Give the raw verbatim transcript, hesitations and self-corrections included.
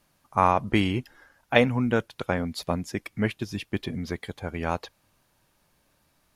A B einhundertdreiundzwanzig möchte sich bitte im Sekretariat